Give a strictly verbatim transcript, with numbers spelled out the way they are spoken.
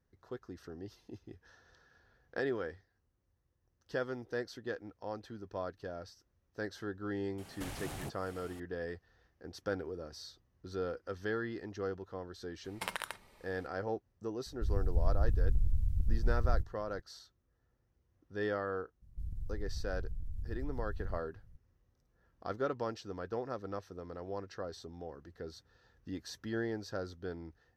quickly for me. Anyway, Kevin, thanks for getting onto the podcast. Thanks for agreeing to take your time out of your day and spend it with us. It was a, a very enjoyable conversation, and I hope the listeners learned a lot. I did. These Navac products, they are, like I said, hitting the market hard. I've got a bunch of them. I don't have enough of them, and I want to try some more because the experience has been